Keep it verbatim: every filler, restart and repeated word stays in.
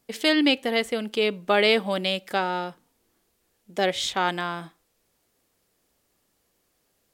film एक तरह से उनके बड़े होने का दर्शाना